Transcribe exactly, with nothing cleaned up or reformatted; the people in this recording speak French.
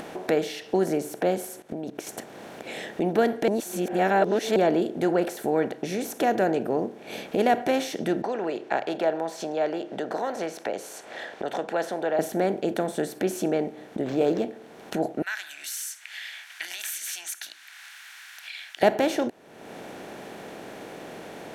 pêche aux espèces mixtes. Une bonne pêche signalée de Wexford jusqu'à Donegal et la pêche de Galway a également signalé de grandes espèces. Notre poisson de la semaine étant ce spécimen de vieille pour Marius Lisinski. La pêche au